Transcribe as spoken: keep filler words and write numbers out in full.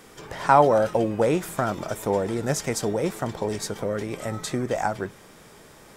power away from authority, in this case away from police authority, and to the average